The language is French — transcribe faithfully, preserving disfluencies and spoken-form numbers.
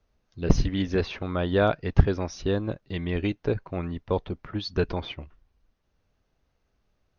La civilisation maya est très ancienne et mérite qu'on y porte plus d'attention.